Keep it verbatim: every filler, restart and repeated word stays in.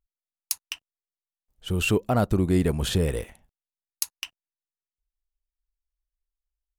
Cũcũ aratũrugĩire mũcere.